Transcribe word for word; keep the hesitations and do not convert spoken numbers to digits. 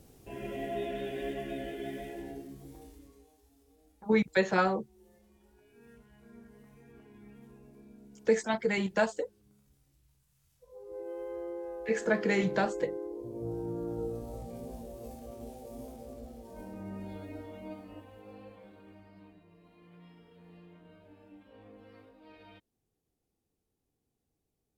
Muy pesado. ¿Te extracreditaste? ¿Te extracreditaste?